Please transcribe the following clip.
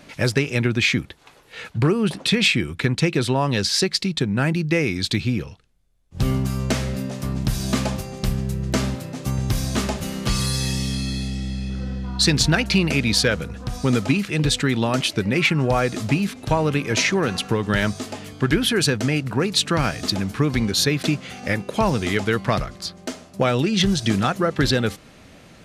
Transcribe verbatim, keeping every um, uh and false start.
as they enter the chute. Bruised tissue can take as long as sixty to ninety days to heal. Since nineteen eighty-seven, when the beef industry launched the nationwide Beef Quality Assurance Program, producers have made great strides in improving the safety and quality of their products. While lesions do not represent a